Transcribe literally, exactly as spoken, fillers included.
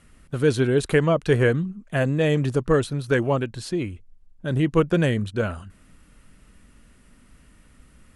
The visitors came up to him and named the persons they wanted to see, and he put the names down.